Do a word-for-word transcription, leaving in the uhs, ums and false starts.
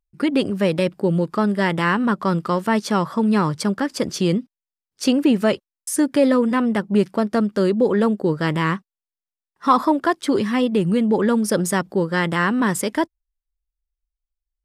quyết định vẻ đẹp của một con gà đá mà còn có vai trò không nhỏ trong các trận chiến. Chính vì vậy, sư kê lâu năm đặc biệt quan tâm tới bộ lông của gà đá. Họ không cắt trụi hay để nguyên bộ lông rậm rạp của gà đá mà sẽ cắt